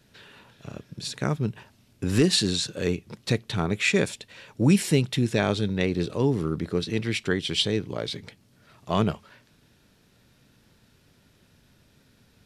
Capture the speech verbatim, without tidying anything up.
Uh, Mister Kaufman, this is a tectonic shift. We think two thousand eight is over because interest rates are stabilizing. Oh, no.